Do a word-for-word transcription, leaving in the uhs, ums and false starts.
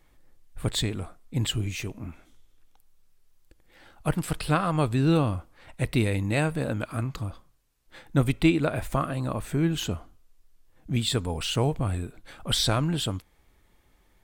fortæller intuitionen. Og den forklarer mig videre, at det er i nærværet med andre, når vi deler erfaringer og følelser, viser vores sårbarhed og samles om